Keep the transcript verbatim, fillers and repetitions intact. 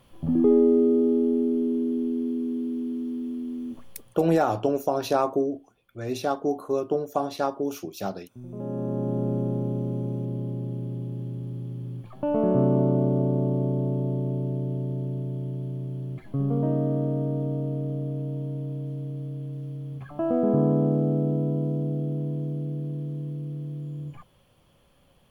东亚东方虾蛄为虾蛄科东方虾蛄属下的